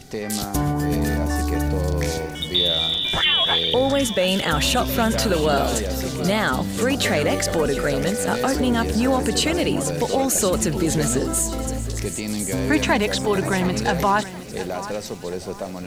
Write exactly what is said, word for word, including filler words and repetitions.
Tema, eh, así que todo vía, eh, always been our shopfront to the world. Now, free trade export agreements are opening up new opportunities for all sorts of businesses. Free trade export agreements are vital.